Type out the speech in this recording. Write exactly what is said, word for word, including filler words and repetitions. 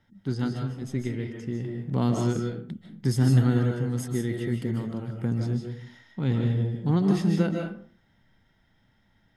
düzenlenmesi gerektiği bazı düzenlemeler yapılması gerekiyor genel olarak bence. Ee, onun dışında